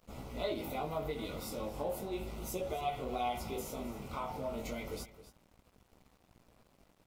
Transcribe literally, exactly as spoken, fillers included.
hey, you found my video. So hopefully sit back, relax, get some popcorn and drink or something.